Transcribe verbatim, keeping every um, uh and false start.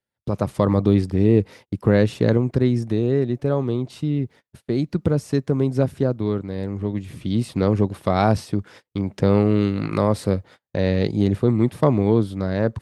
plataforma dois D, e Crash era um três D literalmente feito para ser também desafiador, né? Era um jogo difícil, não é um jogo fácil. Então, nossa, é, e ele foi muito famoso na época.